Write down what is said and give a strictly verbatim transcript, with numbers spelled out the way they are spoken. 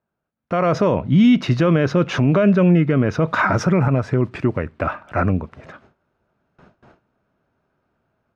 따라서 이 지점에서 중간 정리점에서 가설을 하나 세울 필요가 있다라는 겁니다.